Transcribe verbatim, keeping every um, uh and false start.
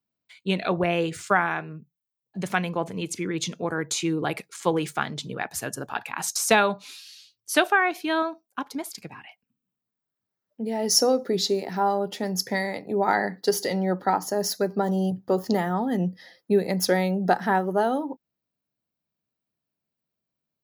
you know, away from the funding goal that needs to be reached in order to like fully fund new episodes of the podcast. So, so far I feel optimistic about it. Yeah, I so appreciate how transparent you are just in your process with money, both now and you answering, but how though?